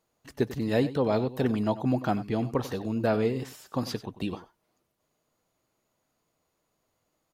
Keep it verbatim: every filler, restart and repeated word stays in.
Este Trinidad y Tobago terminó como campeón por segunda vez consecutiva.